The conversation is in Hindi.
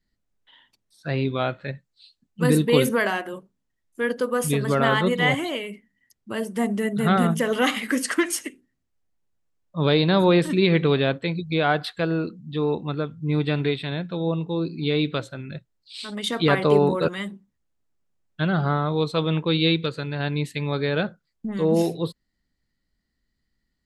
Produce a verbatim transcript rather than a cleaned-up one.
सही बात है। बस बेस बिल्कुल। बढ़ा दो, फिर तो बस बेस समझ में बढ़ा आ दो नहीं रहा तो है। बस धन धन धन धन हाँ, चल रहा है कुछ कुछ। वही ना, वो इसलिए हिट हो जाते हैं क्योंकि आजकल जो मतलब न्यू जनरेशन है तो वो उनको यही पसंद है। हमेशा या तो, पार्टी मोड में। है ना, हाँ वो सब उनको यही पसंद है, हनी सिंह वगैरह। तो हम्म। उस